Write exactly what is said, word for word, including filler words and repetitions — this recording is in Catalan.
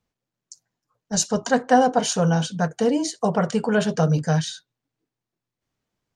Es pot tractar de persones, bacteris o partícules atòmiques.